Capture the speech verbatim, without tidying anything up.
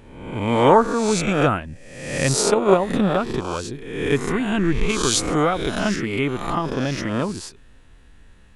Order was begun, and so well conducted was it that three hundred papers throughout the country gave it complimentary notices.